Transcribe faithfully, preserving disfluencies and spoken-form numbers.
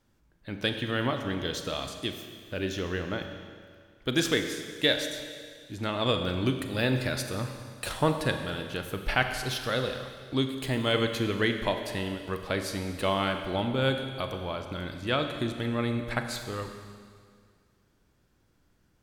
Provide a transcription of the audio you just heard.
And thank you very much, Ringo Starrs, if that is your real name. But this week's guest is none other than Luke Lancaster, Content Manager for PAX Australia. Luke came over to the ReedPop team, replacing Guy Blomberg, otherwise known as Yug, who's been running PAX for